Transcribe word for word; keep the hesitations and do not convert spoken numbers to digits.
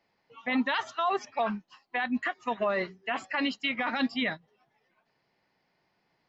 Wenn das rauskommt, werden Köpfe rollen, das kann ich dir garantieren.